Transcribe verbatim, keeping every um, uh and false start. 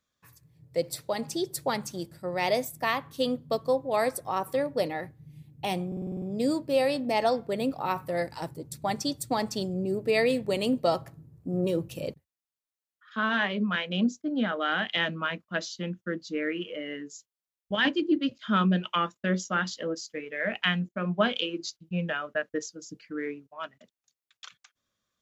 The twenty twenty Coretta Scott King Book Awards author winner and Newbery Medal winning author of the twenty twenty Newbery winning book, New Kid. Hi, my name's Daniela, and my question for Jerry is, why did you become an author slash illustrator, and from what age do you know that this was the career you wanted?